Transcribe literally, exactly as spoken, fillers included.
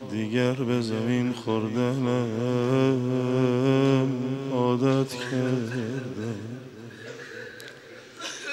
دیگر به زمین خوردنم عادت کردم.